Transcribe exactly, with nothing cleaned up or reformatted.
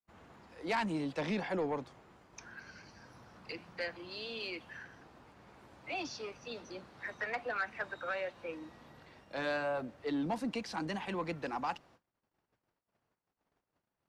يعني التغيير حلو برضه. التغيير ماشي يا سيدي، هستناك لما تحب تغير تاني. آه المافن كيكس عندنا حلوه جدا، ابعت